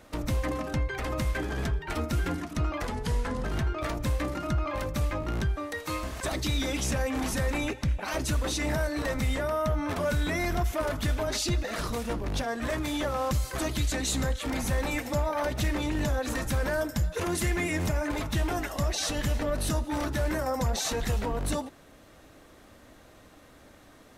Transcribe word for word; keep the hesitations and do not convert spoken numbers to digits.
یک زنگ میزنی هر جا باشی حل میام، قله قفم که باشی به خدا با کله میام. تو که چشمک میزنی وای که میلرزه تنم، روزی میفهمی که من عاشق با تو بودنم، عاشق با تو